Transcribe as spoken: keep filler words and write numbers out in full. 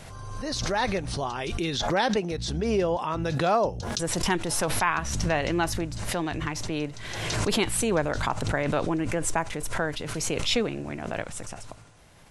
This dragonfly is grabbing its meal on the go. This attempt is so fast that unless we film it in high speed, we can't see whether it caught the prey, but when it gets back to its perch, if we see it chewing, we know that it was successful.